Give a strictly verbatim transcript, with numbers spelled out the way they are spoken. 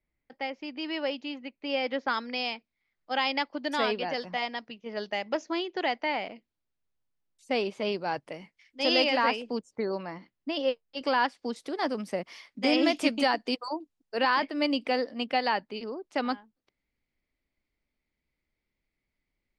पता है, सीधी भी वही चीज दिखती है जो सामने है। और आईना खुद ना सही आगे बात है। चलता है ना पीछे चलता है, बस वही तो रहता है। सही सही बात है। नहीं चलो है एक क्या लास्ट सही? पूछती हूँ मैं। नहीं, एक, एक लास्ट पूछती हूँ ना तुमसे। दिन में छिप नहीं। जाती हूँ, रात में निकल निकल आती हूँ, चमक हाँ।